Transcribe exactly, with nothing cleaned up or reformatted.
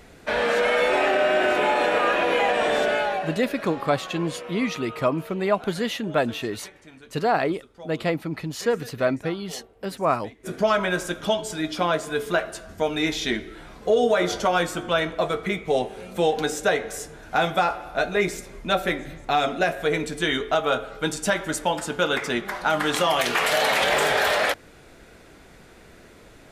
The difficult questions usually come from the opposition benches. Today, they came from Conservative M Ps as well. The Prime Minister constantly tries to deflect from the issue, always tries to blame other people for mistakes, and that at least nothing um, left for him to do other than to take responsibility and resign.